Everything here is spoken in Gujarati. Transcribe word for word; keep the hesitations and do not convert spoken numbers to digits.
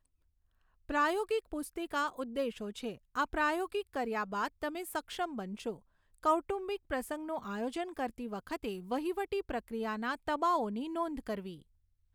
પ્રાયોગિક પુસ્તિકા ઉદ્દેશો છે, આ પ્રાયોગિક કર્યા બાદ તમે સક્ષમ બનશો, કૌટુંબિક પ્રસંગનું આયોજન કરતી વખતે વહીવટી પ્રક્રિયાના તબાઓની નોંધ કરવી.